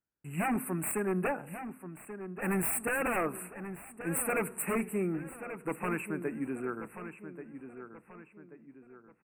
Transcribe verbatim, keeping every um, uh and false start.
you from sin and death. You from sin and death. And instead of and instead, instead of taking instead of the punishment that you deserve, the punishment that you deserve, the punishment that you deserve.